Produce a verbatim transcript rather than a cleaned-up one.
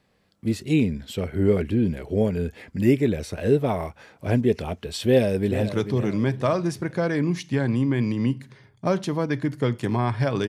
Hvis en så hører lyden af hornet, men ikke lader sig advare, og han bliver dræbt af sværdet, vil han... Un lucrător în metal despre care nu știa nimeni nimic altceva decât că îl chema Halley